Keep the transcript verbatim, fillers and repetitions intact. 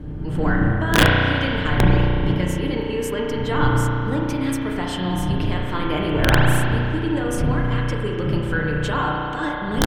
for, but he didn't hire me because you didn't use LinkedIn Jobs. LinkedIn has professionals you can't find anywhere else, including those who aren't actively looking for a new job, but might